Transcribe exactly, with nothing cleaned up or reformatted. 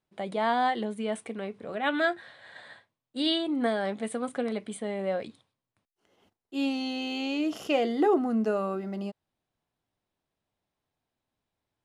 tallada los días que no hay programa. Y nada, empecemos con el episodio de hoy. Y hello mundo, bienvenido.